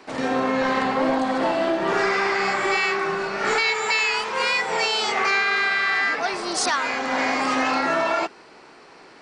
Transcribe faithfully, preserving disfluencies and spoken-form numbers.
妈妈的味道，我是小。